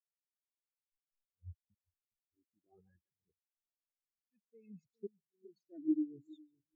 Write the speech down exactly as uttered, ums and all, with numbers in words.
seventies